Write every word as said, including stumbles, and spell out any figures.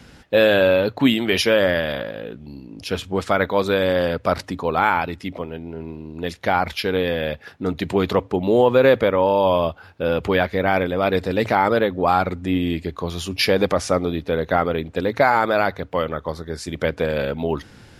Eh, qui invece cioè, si può fare cose particolari, tipo nel, nel carcere non ti puoi troppo muovere, però eh, puoi hackerare le varie telecamere, guardi che cosa succede passando di telecamera in telecamera, che poi è una cosa che si ripete molto